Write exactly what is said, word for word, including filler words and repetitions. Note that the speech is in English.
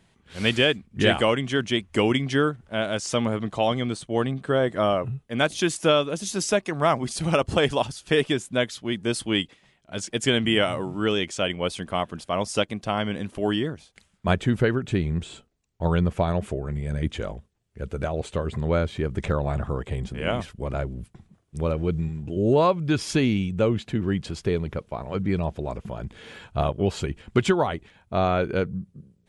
And they did. Jake yeah. Oettinger, Jake Goettinger, uh, as some have been calling him this morning, Greg. Uh, mm-hmm. And that's just uh, that's just the second round. We still got to play Las Vegas next week, this week. It's, it's going to be a really exciting Western Conference Final, second time in, in four years. My two favorite teams are in the Final Four in the N H L. You got the Dallas Stars in the West. You have the Carolina Hurricanes in the yeah. East. What I what I wouldn't love to see those two reach the Stanley Cup Final. It'd be an awful lot of fun. Uh, we'll see. But you're right. Uh, uh,